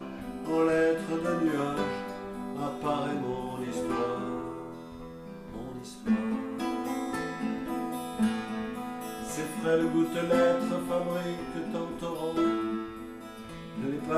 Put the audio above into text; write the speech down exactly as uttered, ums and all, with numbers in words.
En lettres de nuages apparaît mon histoire, mon histoire. Ces frêles gouttelettes fabriquent un torrent.